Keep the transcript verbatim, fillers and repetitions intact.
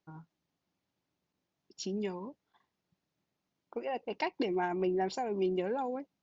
Ờ. Trí nhớ. Có nghĩa là cái cách để mà mình làm sao để mình nhớ lâu ấy.